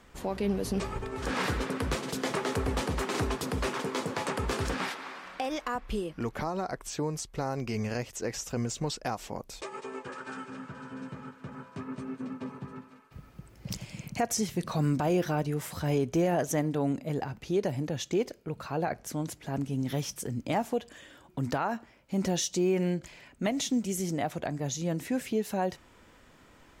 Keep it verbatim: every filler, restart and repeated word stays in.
vorgehen müssen. L A P. Lokaler Aktionsplan gegen Rechtsextremismus Erfurt. Herzlich willkommen bei Radio Frei, der Sendung L A P. Dahinter steht Lokaler Aktionsplan gegen Rechts in Erfurt. Und dahinter stehen Menschen, die sich in Erfurt engagieren für Vielfalt,